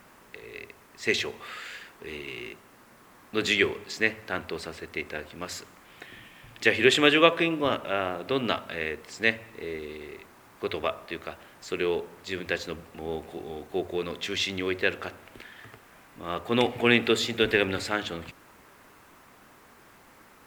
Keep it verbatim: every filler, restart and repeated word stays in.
えー、聖書、えー、の授業をですね担当させていただきます。じゃあ広島女学院はどんな、えー、ですね、えー、言葉というかそれを自分たちの高校の中心に置いてあるか、まあ、このコリント信徒の手紙のさん章の